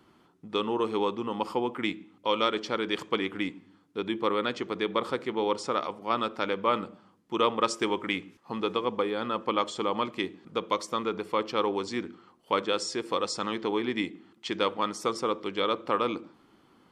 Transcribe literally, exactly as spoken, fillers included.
د نورو هیوادونو مخه وکړي او لارې چارې د خپل کړي. د دوی پروینه چې په دې برخه کې به ورسره افغان طالبان پورا مرسته وکړي. هم دغه بیان په عکس العمل کې د پاکستان د دفاع چارو وزیر خواجه سیف رسنوي ته ویلي دي چې د افغانستان سره تجارت تړل